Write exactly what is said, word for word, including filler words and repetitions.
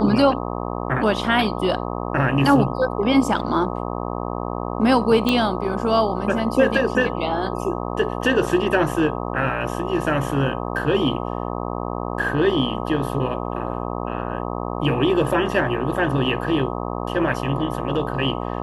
我们就我插一句啊，那我们就随便想吗？没有规定，比如说我们先确定几个人。这这个实际上是啊，实际上是可以可以，就是说啊呃有一个方向，有一个范畴，也可以天马行空，什么都可以。